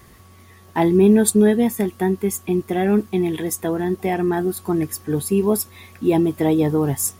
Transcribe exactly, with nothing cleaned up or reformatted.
Al menos nueve asaltantes entraron en el restaurante armados con explosivos y ametralladoras.